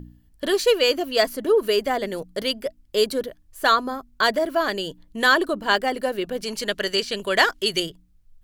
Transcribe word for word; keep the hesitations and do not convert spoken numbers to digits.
ఋషి వేదవ్యాసుడు వేదాలను రిగ్, యజుర్, సామ, అథర్వ అనే నాలుగు భాగాలుగా విభజించిన ప్రదేశం కూడా ఇదే.